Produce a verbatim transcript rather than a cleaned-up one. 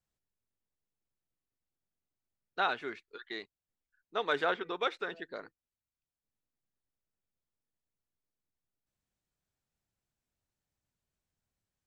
Ah, justo, ok. Não, mas já ajudou bastante, cara.